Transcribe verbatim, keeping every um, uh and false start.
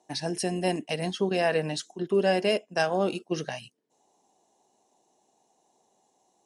azaltzen den herensugearen eskultura ere dago ikusgai.